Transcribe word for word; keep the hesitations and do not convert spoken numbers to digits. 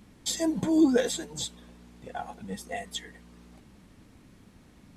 "Simple lessons," the alchemist answered.